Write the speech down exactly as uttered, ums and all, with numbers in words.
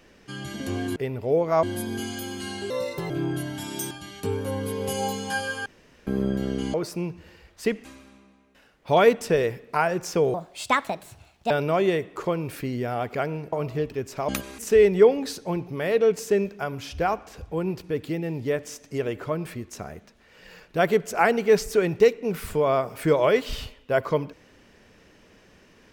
In Rohrau. Heute also startet der neue Konfi-Jahrgang und Hildritzhausen. Zehn Jungs und Mädels sind am Start und beginnen jetzt ihre Konfi-Zeit. Da gibt es einiges zu entdecken für, für euch. Da kommt